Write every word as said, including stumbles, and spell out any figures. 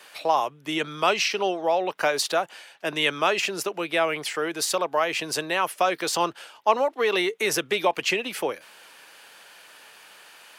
club, the emotional roller coaster and the emotions that we're going through, the celebrations, and now focus on, on what really is a big opportunity for you?